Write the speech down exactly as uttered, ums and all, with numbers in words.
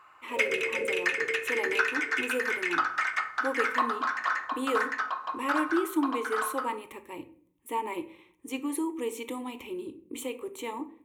हारिनि हान्जायाव सोलायनायखौ नोजोर होदोंमोन। बबेखानि बियो भारतनि संबिजिर सभानि थाखाय जानाय जिगुजौ ब्रैजिद' मायथाइनि बिसायख'थियाव